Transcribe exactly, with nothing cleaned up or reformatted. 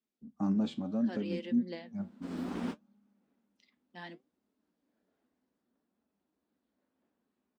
Anlaşmadan kariyerimle. Tabii ki. Yani